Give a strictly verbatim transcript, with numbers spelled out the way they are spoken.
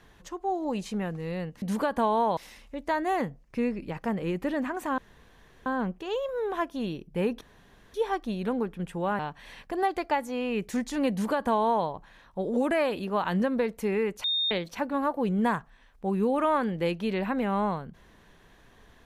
초보이시면은 누가 더 일단은 그 약간 애들은 항상 게임하기, 내기하기 이런 걸 좀 좋아해. 끝날 때까지 둘 중에 누가 더 오래 이거 안전벨트 잘 착용하고 있나 뭐 요런 내기를 하면